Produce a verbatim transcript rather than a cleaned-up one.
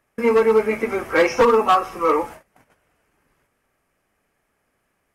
ఎవరెవరినైతే మీరు క్రైస్తవులుగా మారుస్తున్నారో